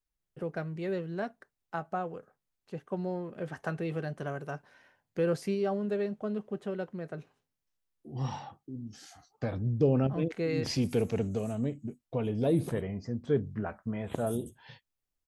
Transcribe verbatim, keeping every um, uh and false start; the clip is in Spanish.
pero cambié de Black a Power, que es como, es bastante diferente, la verdad. Pero sí, aún de vez en cuando escucho black metal. Uf, perdóname, Aunque sí, pero perdóname, ¿cuál es la diferencia entre black metal